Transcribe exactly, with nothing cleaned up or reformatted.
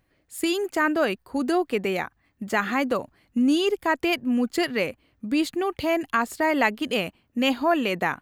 ᱥᱤᱧ ᱪᱟᱸᱫᱚᱭ ᱠᱷᱩᱫᱟᱹᱣ ᱠᱮᱫᱮᱭᱟ, ᱡᱟᱦᱟᱸᱭ ᱫᱚ ᱧᱤᱨ ᱠᱟᱛᱮᱫ ᱢᱩᱪᱟᱹᱫ ᱨᱮ ᱵᱤᱥᱱᱩ ᱴᱷᱮᱱ ᱟᱥᱨᱟᱭ ᱞᱟᱹᱜᱤᱫ ᱮ ᱱᱮᱦᱚᱨ ᱞᱮᱫᱟ ᱾